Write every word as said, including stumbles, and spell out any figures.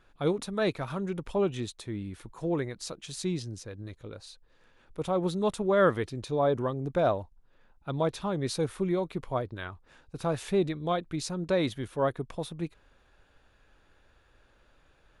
"I ought to make a hundred apologies to you for calling at such a season," said Nicholas, "but I was not aware of it until I had rung the bell, and my time is so fully occupied now that I feared it might be some days before I could possibly